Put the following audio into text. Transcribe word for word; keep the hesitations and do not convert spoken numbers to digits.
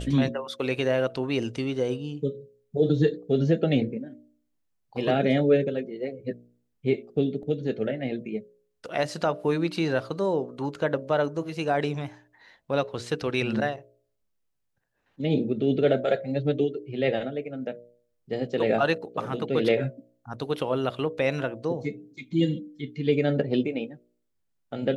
में जब उसको लेके जाएगा तो भी हिलती हुई जाएगी। खुद खुद से खुद से तो नहीं हिलती ना, खुद हिला रहे हैं वो एक अलग चीज है। हिल- हिल- खुद खुद से थोड़ा ही ना हिलती है। तो ऐसे तो आप कोई भी चीज रख दो, दूध का डब्बा रख दो किसी गाड़ी में, बोला खुद से थोड़ी हिल रहा हम्म। है। नहीं, वो दूध का डब्बा रखेंगे उसमें दूध हिलेगा ना, लेकिन अंदर जैसे तो चलेगा अरे को- तो हाँ तो दूध तो कुछ, हिलेगा। हाँ तो कुछ और रख लो, पेन रख दो। तो चि- चिट्ठी चिट्ठी लेकिन अंदर हिलती नहीं ना, अंदर